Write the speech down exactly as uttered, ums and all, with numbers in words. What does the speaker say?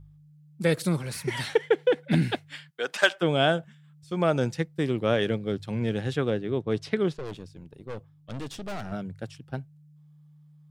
네, 그 정도 걸렸습니다. 몇 달 동안 수많은 책들과 이런 걸 정리를 하셔가지고 거의 책을 써오셨습니다. 이거 언제 출판 안 합니까? 출판?